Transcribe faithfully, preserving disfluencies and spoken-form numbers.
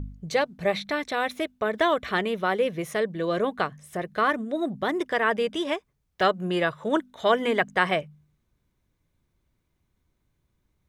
जब भ्रष्टाचार से पर्दा उठाने वाले व्हिसल ब्लोअरों का सरकार मुँह बंद करा देती है तब मेरा ख़ून खौलने लगता है।